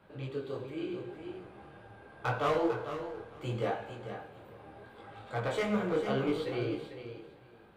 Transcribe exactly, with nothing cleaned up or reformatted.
ditutupi atau tidak. Kata Syekh Mahmud Al-Misri,